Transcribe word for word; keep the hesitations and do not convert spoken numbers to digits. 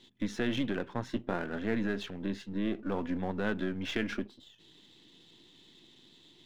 Il s'agit de la principale réalisation décidée lors du mandat de Michel Chauty.